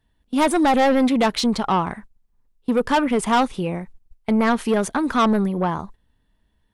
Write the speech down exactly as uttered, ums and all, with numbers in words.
He has a letter of introduction to R. He recovered his health here, and now feels uncommonly well.